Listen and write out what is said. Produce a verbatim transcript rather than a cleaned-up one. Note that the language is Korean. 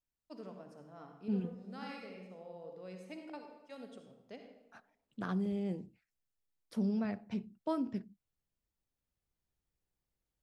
들어가잖아. 이런 음. 문화에 대해서 너의 생각, 의견은 좀 어때? 나는 정말 백 번, 백